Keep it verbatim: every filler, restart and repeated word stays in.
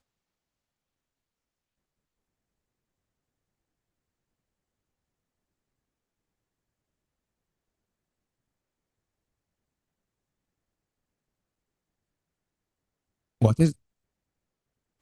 Ủa thế